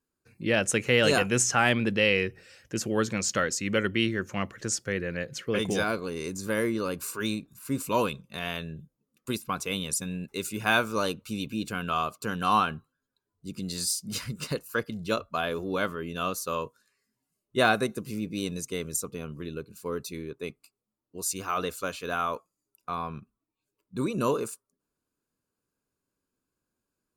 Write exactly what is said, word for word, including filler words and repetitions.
Yeah, it's like, hey, like yeah. at this time of the day, this war is going to start, so you better be here if you want to participate in it. It's really exactly. cool. Exactly. It's very like free, free flowing and pretty spontaneous. And if you have like PvP turned off, turned on, you can just get freaking jumped by whoever, you know. So yeah, I think the PvP in this game is something I'm really looking forward to. I think we'll see how they flesh it out. Um, do we know if